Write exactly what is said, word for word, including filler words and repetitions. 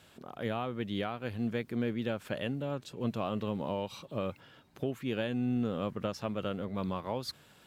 ja, über die Jahre hinweg immer wieder verändert, unter anderem auch äh, Profirennen, aber das haben wir dann irgendwann mal raus.